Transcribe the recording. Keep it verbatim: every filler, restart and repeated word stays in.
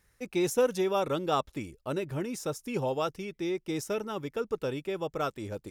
તે કેસર જેવા રંગ આપતી અને ઘણી સસ્તી હોવાથી તે કેસરના વિકલ્પ તરીકે વપરાતી હતી.